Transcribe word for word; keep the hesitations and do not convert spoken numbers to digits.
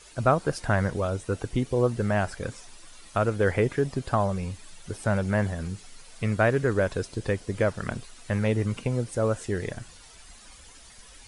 About this time it was that the people of Damascus, out of their hatred to Ptolemy, the son of Menhem, invited Aretas to take the government, and made him king of Celesyria.